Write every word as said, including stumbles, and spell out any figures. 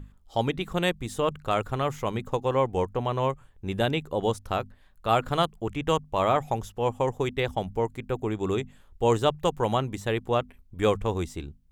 সমিতিখনে পিছত কাৰখানাৰ শ্ৰমিকসকলৰ বৰ্তমানৰ নিদানিক অৱস্থাক কাৰখানাত অতীতত পাৰাৰ সংস্পৰ্শৰ সৈতে সম্পৰ্কিত কৰিবলৈ পৰ্যাপ্ত প্ৰমাণ বিচাৰি পোৱাত ব্যৰ্থ হৈছিল।